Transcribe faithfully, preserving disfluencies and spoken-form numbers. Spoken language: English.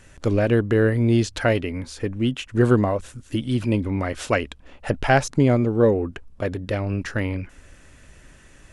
The letter bearing these tidings had reached Rivermouth the evening of my flight, had passed me on the road by the down train.